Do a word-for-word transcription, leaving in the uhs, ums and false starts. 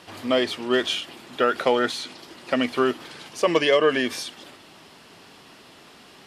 Nice, rich, dark colors coming through. Some of the outer leaves